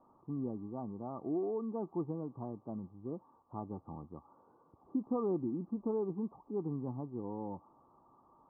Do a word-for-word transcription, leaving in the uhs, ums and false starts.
뒷이야기가 아니라 온갖 고생을 다 했다는 뜻의 사자성어죠. 피터 레빗, 이 피터 레빗은 토끼가 등장하죠.